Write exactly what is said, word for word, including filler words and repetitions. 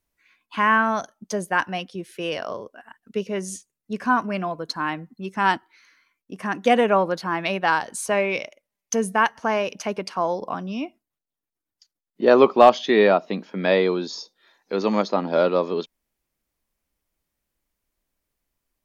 How does that make you feel? Because you can't win all the time. You can't you can't get it all the time either. So does that play take a toll on you? Yeah, look, last year I think for me it was it was almost unheard of. It was